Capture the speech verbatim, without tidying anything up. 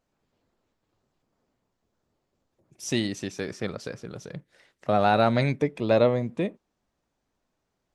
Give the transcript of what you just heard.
Sí, sí, sí, sí lo sé, sí lo sé. Claramente, claramente.